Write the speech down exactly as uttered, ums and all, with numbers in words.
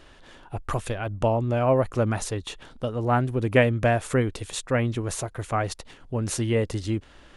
A prophet had borne the oracular message that the land would again bear fruit if a stranger was sacrificed once a year to Jupiter.